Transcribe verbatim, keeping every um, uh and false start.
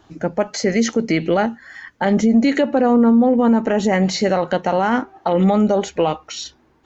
que pot ser discutible, ens indica però una molt bona presència del català al món dels blogs.